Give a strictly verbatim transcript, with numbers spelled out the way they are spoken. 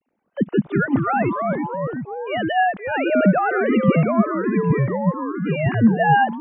right. And that I am a daughter of the king. And that